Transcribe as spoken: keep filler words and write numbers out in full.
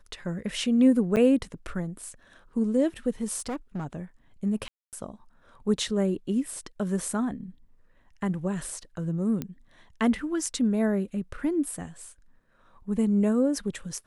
her if she knew the way to the prince, who lived with his stepmother in the castle, which lay east of the sun and west of the moon, and who was to marry a princess with a nose which was